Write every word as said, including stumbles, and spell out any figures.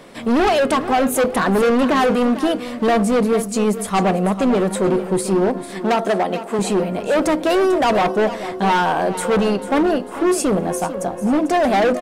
यो एउटा कन्सेप्ट हामीले निकाल्दियौं कि लग्जरियस चीज छ भने मात्रै मेरो छोरी खुसी हो, नत्र भने खुसी होइन। एउटा केही नभएको छोरी पनि खुसी हुन सक्छ। Mental health